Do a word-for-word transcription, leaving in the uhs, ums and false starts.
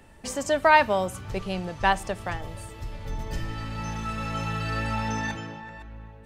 Fiercest of rivals became the best of friends.